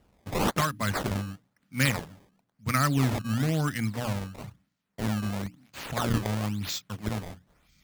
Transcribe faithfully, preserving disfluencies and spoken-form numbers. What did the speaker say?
start by saying, man, when I was more involved in the firearms arena,